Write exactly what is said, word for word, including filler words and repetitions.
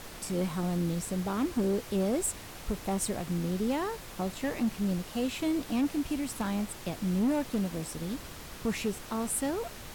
to Helen Newsombaum, who is Professor of Media, Culture and Communication and Computer Science at New York University, where she's also